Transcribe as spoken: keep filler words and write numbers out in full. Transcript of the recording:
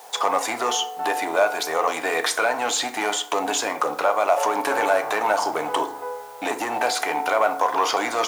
conocidos, de ciudades de oro y de extraños sitios donde se encontraba la fuente de la eterna juventud. Leyendas que entraban por los oídos